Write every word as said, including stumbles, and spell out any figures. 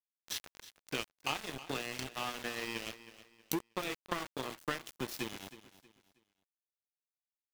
So I am playing on a uh, bootleg Chromphone French bassoon.